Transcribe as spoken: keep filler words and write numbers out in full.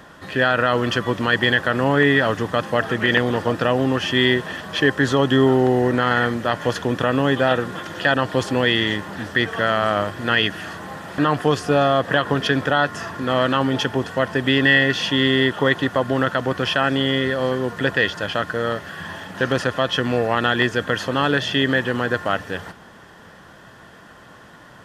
Chiar au început mai bine ca noi, au jucat foarte bine unul contra unul și, și episodiul a, a fost contra noi, dar chiar am fost noi un pic uh, naiv. N-am fost uh, prea concentrat, n-am început foarte bine și cu echipa bună ca Botoșani o plătește, așa că trebuie să facem o analiză personală și mergem mai departe.